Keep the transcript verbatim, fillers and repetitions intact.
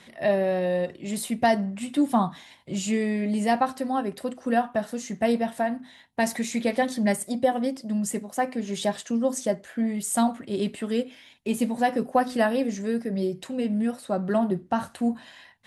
Euh, je suis pas du tout, enfin, je les appartements avec trop de couleurs, perso, je suis pas hyper fan parce que je suis quelqu'un qui me lasse hyper vite, donc c'est pour ça que je cherche toujours ce qu'il y a de plus simple et épuré. Et c'est pour ça que quoi qu'il arrive, je veux que mes, tous mes murs soient blancs de partout.